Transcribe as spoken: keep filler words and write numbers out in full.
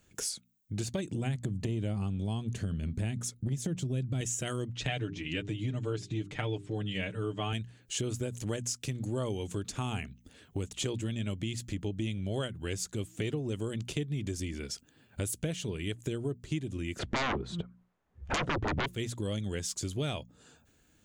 Despite lack of data on long-term impacts, research led by Saurabh Chatterjee at the University of California at Irvine shows that threats can grow over time, with children and obese people being more at risk of fatal liver and kidney diseases, especially if they're repeatedly exposed. Healthy people face growing risks as well.